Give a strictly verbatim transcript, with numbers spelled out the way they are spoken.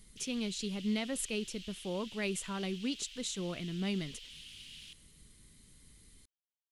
Skating as she had never skated before, Grace Harlow reached the shore in a moment.